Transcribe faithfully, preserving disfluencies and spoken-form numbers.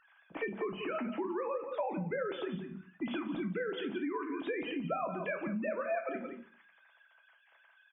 They put Shun for real. It's all embarrassing. He said it was embarrassing to the organization. Vowed that that would never happen.